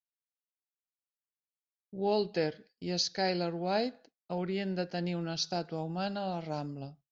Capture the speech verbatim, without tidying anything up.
Walter i Skyler White haurien de tenir una estàtua humana a la Rambla.